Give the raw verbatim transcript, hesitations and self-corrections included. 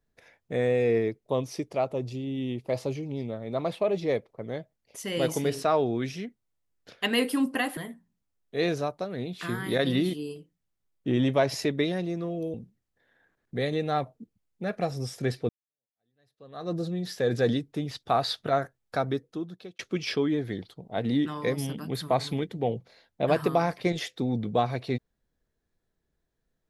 é, quando se trata de festa junina, ainda mais fora de época, né? Vai Sei, sei. começar hoje, É meio que um pré, né? exatamente, Ah, e ali entendi. ele vai ser bem ali no, bem ali na, não é Praça dos Três Poderes, na Esplanada dos Ministérios, ali tem espaço para caber tudo que é tipo de show e evento. Ali é Nossa, um um espaço bacana. muito bom. Aí vai ter Aham. barraquinha de tudo, barraquinha